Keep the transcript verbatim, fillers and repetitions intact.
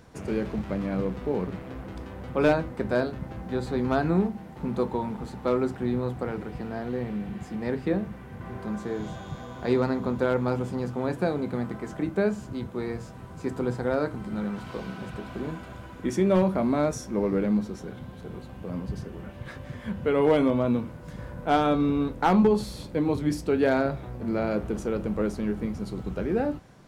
Estoy acompañado por... Hola, ¿qué tal? Yo soy Manu, junto con José Pablo escribimos para el regional en Sinergia, entonces ahí van a encontrar más reseñas como esta, únicamente que escritas, y pues si esto les agrada, continuaremos con este experimento. Y si no, jamás lo volveremos a hacer, se los podemos asegurar. Pero bueno, Manu, um, ambos hemos visto ya la tercera temporada de Stranger Things en su totalidad.